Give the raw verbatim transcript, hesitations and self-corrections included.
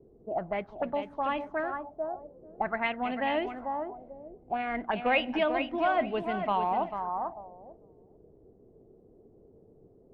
a vegetable slicer. Ever had one of those? And a great deal of blood was involved.